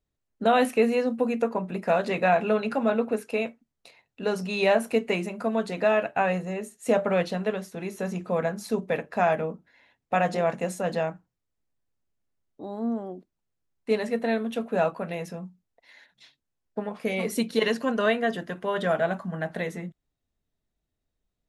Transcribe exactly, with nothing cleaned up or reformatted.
No, es que sí es un poquito complicado llegar. Lo único maluco es que los guías que te dicen cómo llegar a veces se aprovechan de los turistas y cobran súper caro para llevarte hasta allá. Mm, Tienes que tener mucho cuidado con eso. Como que si quieres cuando vengas yo te puedo llevar a la Comuna trece.